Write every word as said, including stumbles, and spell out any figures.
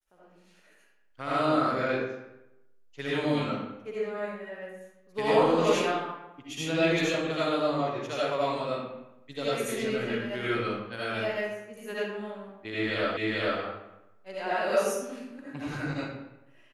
Ha evet. Kelime oyunu. Kelime oyunu evet. Kelime oyunu ya. İçinden geçen bir tane adam vardı. Çarpı almadan bir daha geçemeyip gülüyordu. Evet. Evet. İzledim onu. İyi ya. İyi ya. Helal olsun.